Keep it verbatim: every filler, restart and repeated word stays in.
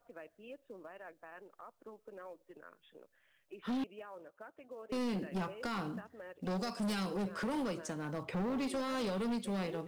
vai piecu un vairāk bērnu aprūpi un audzināšanu. 이런 약간 너가 그냥 왜 그런 거 있잖아. 너 겨울이 좋아, 여름이 좋아 이러면